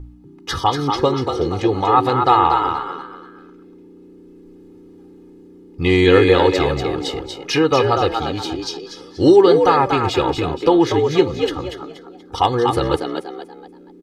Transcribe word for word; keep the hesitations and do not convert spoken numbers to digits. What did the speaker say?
长川恐就麻烦大了。女儿了解母亲，知道她的脾气，无论大病小病都是硬撑，旁人怎么怎么怎么